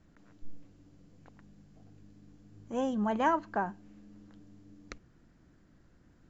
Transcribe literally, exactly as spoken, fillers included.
эй малявка